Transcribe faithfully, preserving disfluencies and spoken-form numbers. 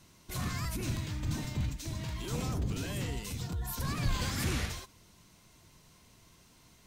You are playing.